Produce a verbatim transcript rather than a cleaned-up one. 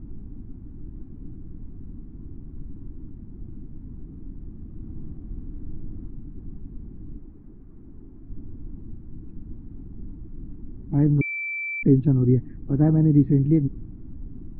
भाई टेंशन हो रही है। पता है मैंने रिसेंटली